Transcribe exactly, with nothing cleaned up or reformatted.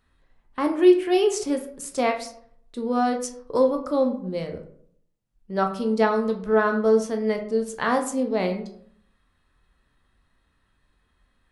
and retraced his steps towards Overcombe Mill, knocking down the brambles and nettles as he went.